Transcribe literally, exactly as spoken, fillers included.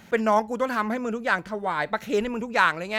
เป็นน้องกูต้องทำให้มึงทุกอย่างถวายประเคนให้มึงทุกอย่างเลยไง